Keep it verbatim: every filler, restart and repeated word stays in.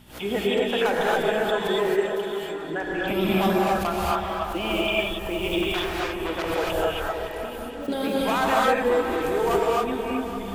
Tem várias